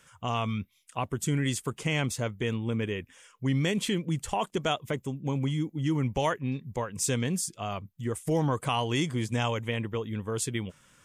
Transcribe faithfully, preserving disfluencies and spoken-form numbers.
Um, opportunities for camps have been limited. We mentioned, we talked about, in fact, when we, you, you and Barton, Barton Simmons, uh, your former colleague who's now at Vanderbilt University,